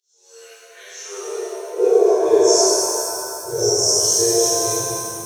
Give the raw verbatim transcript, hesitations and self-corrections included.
It's, it's substantially